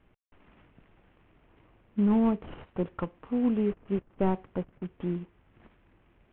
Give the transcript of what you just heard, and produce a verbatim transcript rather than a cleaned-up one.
Ночь, только пули свистят по степи.